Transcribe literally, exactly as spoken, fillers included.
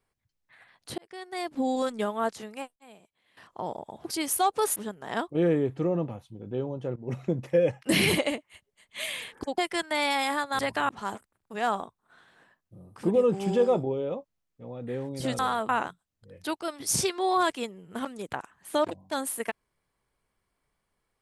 최근에 본 영화 중에 어, 혹시 서브스 보셨나요? 예, 예, 들어는 봤습니다. 내용은 잘 모르는데, 네. 그 최근에 하나 어, 제가 봤고요. 어, 그거는 주제가 그리고 뭐예요? 영화 내용이나 뭐. 주자가 예. 조금 심오하긴 합니다. 어, 서브스턴스가